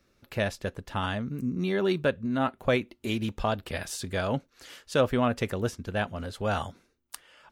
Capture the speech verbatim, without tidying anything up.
podcast at the time, nearly but not quite eighty podcasts ago. So if you want to take a listen to that one as well.